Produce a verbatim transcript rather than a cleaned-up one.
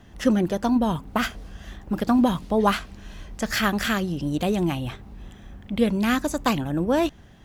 คือมันก็ต้องบอกปะมันก็ต้องบอกปะวะจะค้างคาอยู่อย่างนี้ได้ยังไงอะเดือนหน้าก็จะแต่งแล้วนะเว้ย